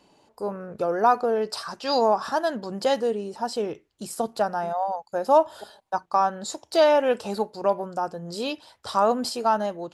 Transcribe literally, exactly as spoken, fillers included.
끔 연락을 자주 하는 문제들이 사실 있었잖아요. 그래서 약간 숙제를 계속 물어본다든지 다음 시간에 뭐